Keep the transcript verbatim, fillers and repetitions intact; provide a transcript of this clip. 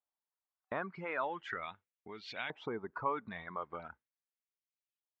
M K Ultra was actually the code name of a